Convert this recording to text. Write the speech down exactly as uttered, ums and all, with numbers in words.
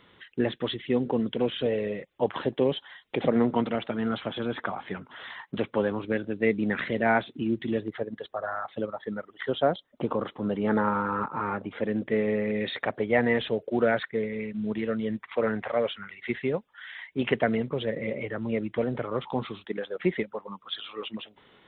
la exposición con otros eh, objetos que fueron encontrados también en las fases de excavación. Entonces podemos ver desde vinajeras y útiles diferentes para celebraciones religiosas que corresponderían a, a diferentes capellanes o curas que murieron y fueron enterrados en el edificio, y que también pues eh, era muy habitual enterrarlos con sus útiles de oficio. Pues bueno, pues esos los hemos encontrado